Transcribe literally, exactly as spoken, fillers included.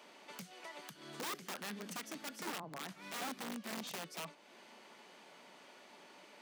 We're partnered with Texas Parks and Wildlife, and our home shared software.